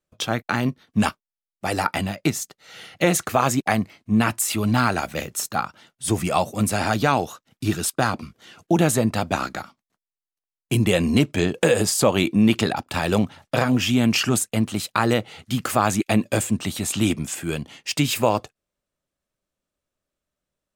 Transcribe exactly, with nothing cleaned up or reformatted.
Gottschalk ein, na, weil er einer ist. Er ist quasi ein nationaler Weltstar, so wie auch unser Herr Jauch, Iris Berben oder Senta Berger. In der Nippel, äh, sorry, Nickelabteilung rangieren schlussendlich alle, die quasi ein öffentliches Leben führen. Stichwort